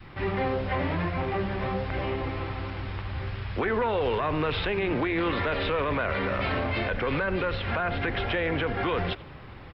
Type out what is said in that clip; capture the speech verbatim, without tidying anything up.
We roll on the singing wheels that serve America. A tremendous fast exchange of goods